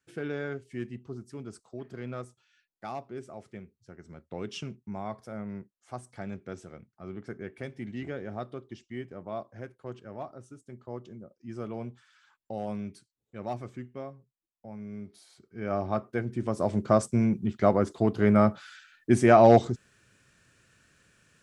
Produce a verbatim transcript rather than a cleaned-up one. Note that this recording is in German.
Fälle für die Position des Co-Trainers gab es auf dem, ich sage jetzt mal, deutschen Markt ähm, fast keinen besseren. Also wie gesagt, er kennt die Liga, er hat dort gespielt, er war Head Coach, er war Assistant Coach in der Iserlohn und er war verfügbar und er hat definitiv was auf dem Kasten. Ich glaube, als Co-Trainer ist er auch